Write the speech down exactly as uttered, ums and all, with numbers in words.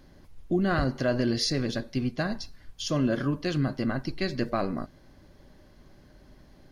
Una altra de les seves activitats són les rutes matemàtiques de Palma.